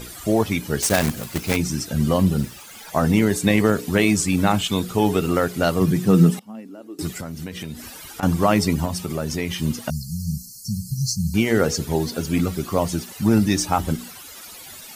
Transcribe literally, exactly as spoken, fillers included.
forty percent of the cases in London. Our nearest neighbour raised the national COVID alert level because of high levels of transmission and rising hospitalisations. And here, I suppose, as we look across it, will this happen